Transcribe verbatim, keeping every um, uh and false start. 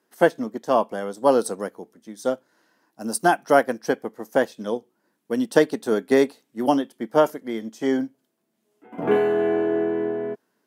professional guitar player as well as a record producer, and the Snapdragon Tripper Professional, when you take it to a gig, you want it to be perfectly in tune.